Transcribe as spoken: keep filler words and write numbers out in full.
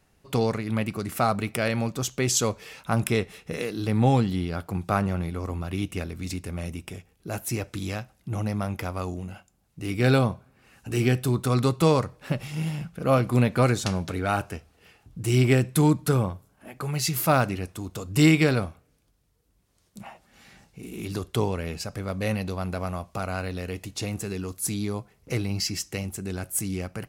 Torri, il medico di fabbrica, e molto spesso anche eh, le mogli accompagnano i loro mariti alle visite mediche. La zia Pia non ne mancava una. Diglielo, dica tutto al dottor, però alcune cose sono private. Dica tutto. Come si fa a dire tutto? Diglielo. Il dottore sapeva bene dove andavano a parare le reticenze dello zio e le insistenze della zia, perché